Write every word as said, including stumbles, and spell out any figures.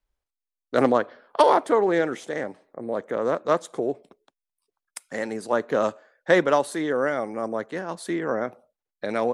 And I'm like, oh, I totally understand. I'm like, uh, that that's cool. And he's like, uh, hey, but I'll see you around. And I'm like, yeah, I'll see you around. And I,